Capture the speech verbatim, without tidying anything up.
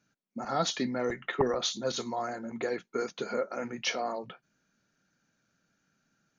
Mahasti married Kuros Nezamian and gave birth to her only child.